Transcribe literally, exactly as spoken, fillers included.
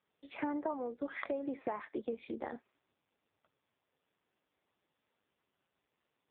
چند تا موضوع خیلی سختی کشیدم.